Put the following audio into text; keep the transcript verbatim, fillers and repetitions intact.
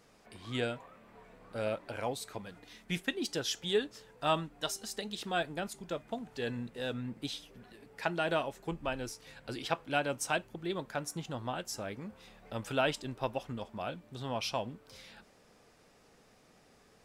hier äh, rauskommen. Wie finde ich das Spiel? Ähm, das ist, denke ich mal, ein ganz guter Punkt, denn ähm, ich kann leider aufgrund meines, also ich habe leider Zeitprobleme und kann es nicht nochmal zeigen. Ähm, vielleicht in ein paar Wochen nochmal. Müssen wir mal schauen.